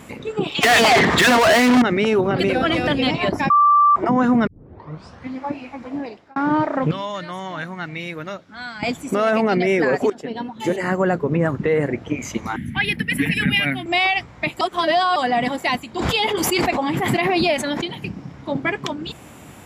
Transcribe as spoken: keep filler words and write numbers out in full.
¿Quién es? ¿Qué? Yo, es un amigo, un amigo. ¿Por qué te pones tan nervioso? No, es un amigo. ¿Qué le va a ir al dueño del carro? No, no, es un amigo. No, ah, él sí no es un amigo. Escuchen, yo les hago la comida a ustedes riquísima. Oye, ¿tú piensas que yo voy a comer pescado de dólares? O sea, si tú quieres lucirte con estas tres bellezas, nos tienes que comprar comida.